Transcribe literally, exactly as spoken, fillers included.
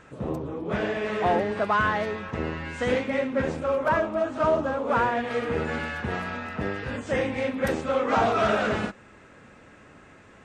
All the way, all the way, singing Bristol Rovers all the way, singing Bristol Rovers.